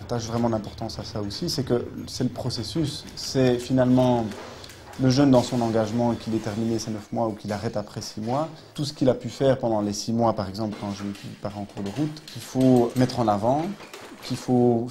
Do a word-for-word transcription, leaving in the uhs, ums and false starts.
J'attache vraiment d'importance à ça aussi, c'est que c'est le processus, c'est finalement le jeune dans son engagement, qu'il ait terminé ses neuf mois ou qu'il arrête après six mois, tout ce qu'il a pu faire pendant les six mois, par exemple, quand je pars en cours de route, qu'il faut mettre en avant, qu'il faut